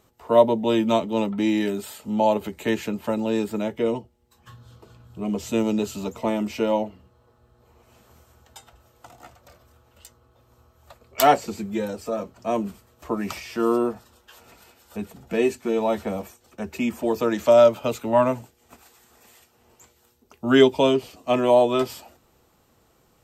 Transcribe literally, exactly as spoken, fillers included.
Probably not going to be as modification friendly as an Echo. And I'm assuming this is a clamshell. That's just a guess. I, I'm pretty sure it's basically like a, a T four thirty-five Husqvarna. Real close under all this.